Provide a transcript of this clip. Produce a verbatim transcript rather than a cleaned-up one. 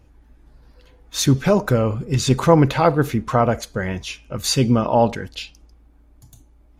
Supelco is the chromatography products branch of Sigma-Aldrich.